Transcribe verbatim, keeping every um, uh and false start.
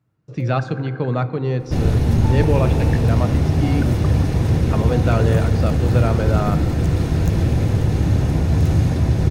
tých zásobníkov nakoniec nebol až taký dramatický a momentálne, ak sa pozeráme na